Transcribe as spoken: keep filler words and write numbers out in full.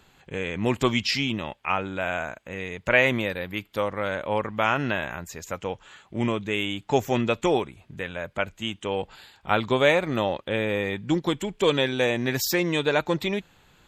eh, molto vicino al eh, premier Viktor Orban, anzi è stato uno dei cofondatori del partito al governo, eh, dunque tutto nel, nel segno della continuità.